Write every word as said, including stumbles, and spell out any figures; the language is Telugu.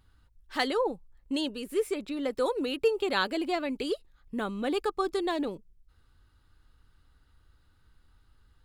హలో, నీ బిజీ షెడ్యూల్లతో మీటింగ్కి రాగలిగావంటే నమ్మలేకపోతున్నాను!